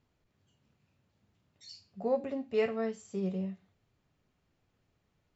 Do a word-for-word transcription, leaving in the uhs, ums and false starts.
гоблин первая серия